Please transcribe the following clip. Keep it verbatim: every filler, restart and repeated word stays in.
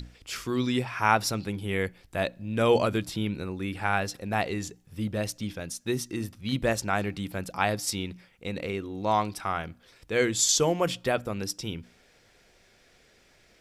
truly have something here that no other team in the league has, and that is the best defense. This is the best Niner defense I have seen in a long time. There is so much depth on this team.